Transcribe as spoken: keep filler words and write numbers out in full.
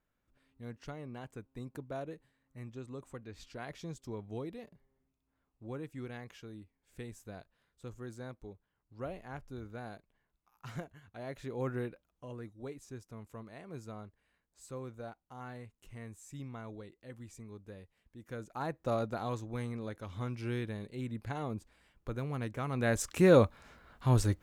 You know, trying not to think about it and just look for distractions to avoid it. What if you would actually face that? So, for example, right after that, I actually ordered a like weight system from Amazon so that I can see my weight every single day, because I thought that I was weighing like one hundred eighty pounds. But then when I got on that scale, I was like,